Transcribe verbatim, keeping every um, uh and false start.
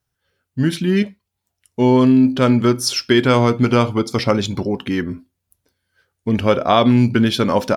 Müsli und dann wird's später, heute Mittag, wird's wahrscheinlich ein Brot geben. Und heute Abend bin ich dann auf der